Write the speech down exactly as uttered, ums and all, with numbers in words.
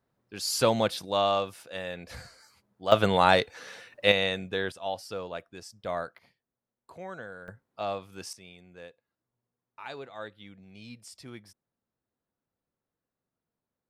there's so much love and love and light, and there's also like this dark corner of the scene that I would argue needs to exist